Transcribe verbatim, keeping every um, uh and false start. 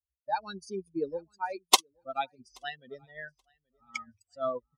That one seems to be a little tight, but I can slam it in there. Um, so